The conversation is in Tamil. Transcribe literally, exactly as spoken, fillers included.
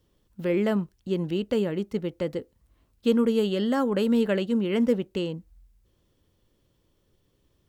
வெள்ளம் என் வீட்டை அழித்துவிட்டது, என்னுடைய எல்லா உடைமைகளையும் இழந்துவிட்டேன்.